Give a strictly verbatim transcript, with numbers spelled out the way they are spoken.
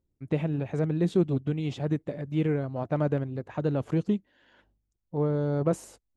امتحن الحزام الاسود وادوني شهاده تقدير معتمده من الاتحاد الافريقي وبس.